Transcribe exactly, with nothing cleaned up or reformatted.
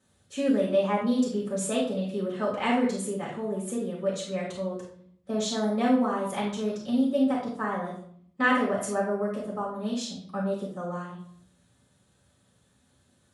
Truly they had need to be forsaken if you would hope ever to see that holy city of which we are told, There shall in no wise enter it anything that defileth, neither whatsoever worketh abomination, or maketh a lie.